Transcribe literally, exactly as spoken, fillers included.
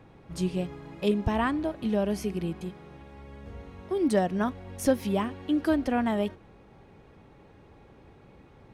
logiche e imparando i loro segreti. Un giorno Sofia incontrò una vecchia